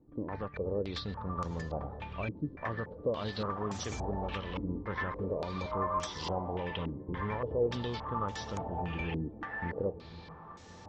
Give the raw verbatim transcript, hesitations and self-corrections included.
Азаттык радиосунун тыңдармандары, айтып азаттыкта айдар боюнча бүгүн назарларыңызда жакында Алматы облусу Жамбыл ауданы Узунагаш ауылунда өткөн айтыштан үзүндү беребиз. Микрофон